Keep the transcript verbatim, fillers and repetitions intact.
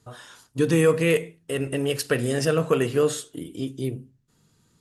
Yo te digo que en, en mi experiencia en los colegios, y,